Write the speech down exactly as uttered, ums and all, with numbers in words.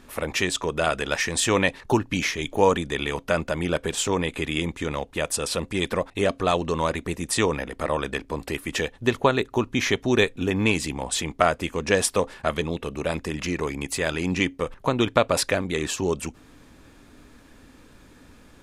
Francesco Dà dell'Ascensione colpisce i cuori delle ottantamila persone che riempiono Piazza San Pietro e applaudono a ripetizione le parole del pontefice, del quale colpisce pure l'ennesimo simpatico gesto avvenuto durante il giro iniziale in jeep, quando il Papa scambia il suo zucchero